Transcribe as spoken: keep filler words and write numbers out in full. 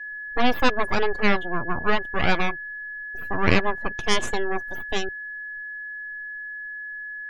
What he said was unintelligible, but words were uttered, so we're able to trace in with distinct